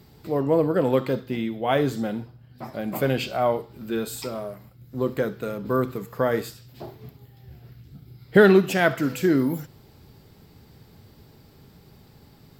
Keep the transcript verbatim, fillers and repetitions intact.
Lord willing, we're going to look at the wise men and finish out this uh, look at the birth of Christ. Here in Luke chapter two,